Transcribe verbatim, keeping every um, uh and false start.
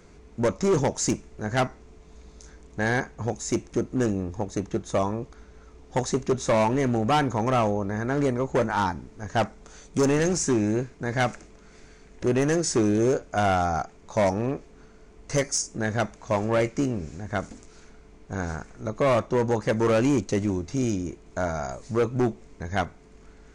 บทที่หกสิบนะครับนะ หกสิบจุดหนึ่ง หกสิบจุดสอง หกสิบจุดสองเนี่ยหมู่บ้านของเรานะนักเรียนก็ควรอ่านนะครับอยู่ในหนังสือนะครับอยู่ในหนังสืออ่าของ text นะครับของ writing นะครับอ่าแล้วก็ตัว vocabulary จะอยู่ที่อ่า workbook นะครับ